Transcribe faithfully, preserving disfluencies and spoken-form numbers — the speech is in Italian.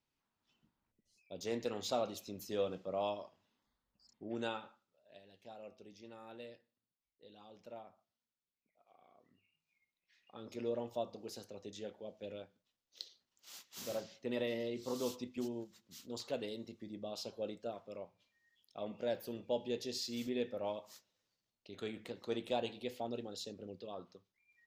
La gente non sa la distinzione, però una è la carrot originale e l'altra, ah, anche loro hanno fatto questa strategia qua per, per tenere i prodotti più non scadenti, più di bassa qualità, però a un prezzo un po' più accessibile, però che con i ricarichi che fanno rimane sempre molto alto.